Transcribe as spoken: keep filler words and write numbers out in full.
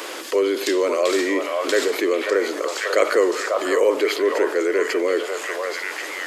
pozitivan, ali i negativan predznak. Kakav je ovdje slučaj kada je reč o moje